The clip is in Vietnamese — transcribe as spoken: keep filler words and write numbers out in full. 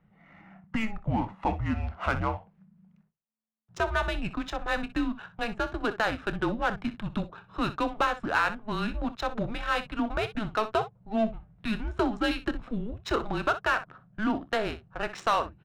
Tin của phóng viên Hà Nho. Trong năm hai nghìn không trăm hai mươi tư, ngành giao thông vận tải phấn đấu hoàn thiện thủ tục khởi công ba dự án với một trăm bốn mươi hai ki lô mét đường cao tốc gồm tuyến dầu dây Tân Phú, Chợ Mới Bắc Cạn, Lộ Tẻ, Rạch Sỏi,